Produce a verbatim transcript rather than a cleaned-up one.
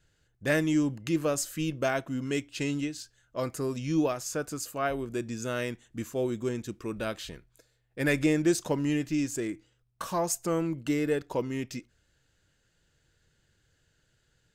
Then you give us feedback, we make changes until you are satisfied with the design before we go into production. And again, this community is a custom gated community.